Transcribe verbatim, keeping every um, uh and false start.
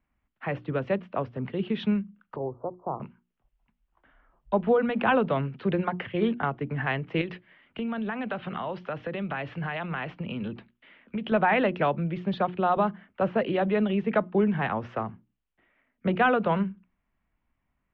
heißt übersetzt aus dem Griechischen großer Zahn. Obwohl Megalodon zu den makrelenartigen Haien zählt, ging man lange davon aus, dass er dem weißen Hai am meisten ähnelt. Mittlerweile glauben Wissenschaftler aber, dass er eher wie ein riesiger Bullenhai aussah. Megalodon